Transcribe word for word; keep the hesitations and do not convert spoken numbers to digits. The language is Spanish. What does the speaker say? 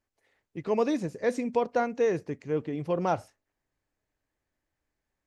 Y como dices, es importante, este, creo que informarse.